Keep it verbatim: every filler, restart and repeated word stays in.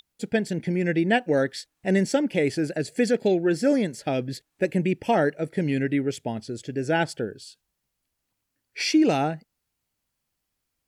participants and community networks, and in some cases as physical resilience hubs that can be part of community responses to disasters. Sheila